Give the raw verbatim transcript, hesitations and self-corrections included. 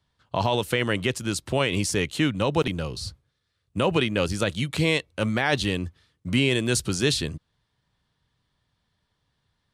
a Hall of Famer and get to this point. And he said, Q, nobody knows. Nobody knows. He's like, you can't imagine being in this position.